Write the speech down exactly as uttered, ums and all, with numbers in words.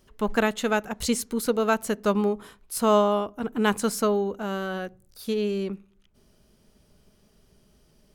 pokračovat a přizpůsobovat se tomu, co, na co jsou uh, ti